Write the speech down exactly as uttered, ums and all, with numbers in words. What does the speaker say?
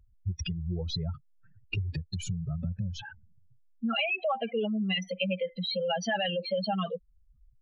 pitkin vuosia kehitetty suuntaan tai toiseen? No ei tuota kyllä mun mielestä kehitetty sillä sävellyksen ja sanotuksen